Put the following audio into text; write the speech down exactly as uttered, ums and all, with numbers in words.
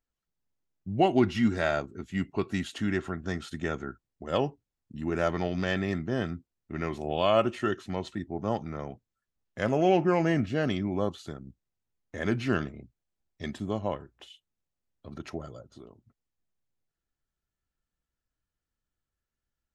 What would you have if you put these two different things together? Well, you would have an old man named Ben who knows a lot of tricks most people don't know, and a little girl named Jenny who loves him, and a journey into the heart of the Twilight Zone.